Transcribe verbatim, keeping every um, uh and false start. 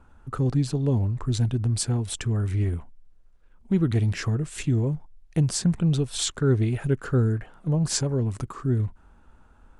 difficulties alone presented themselves to our view. We were getting short of fuel, and symptoms of scurvy had occurred among several of the crew.